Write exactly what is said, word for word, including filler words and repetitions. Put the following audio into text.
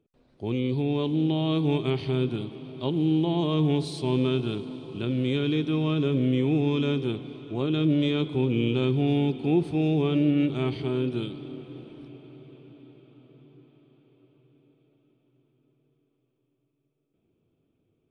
قل هو الله أحد الله الصمد لم يلد ولم يولد ولم يكن له كفوا أحد.